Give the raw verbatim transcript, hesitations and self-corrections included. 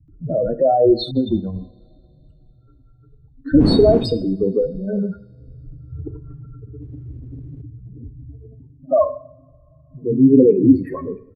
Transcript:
No, that guy is, where's he going? Could swipe some people, but yeah. Oh. Well, these are going to make it easy for me.